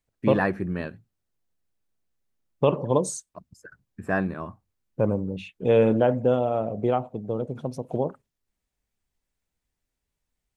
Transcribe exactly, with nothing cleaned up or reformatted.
في اخترت. لعيب في دماغي. اخترت خلاص. اسألني اه. تمام ماشي. آه، اللاعب ده بيلعب في الدوريات الخمسة الكبار.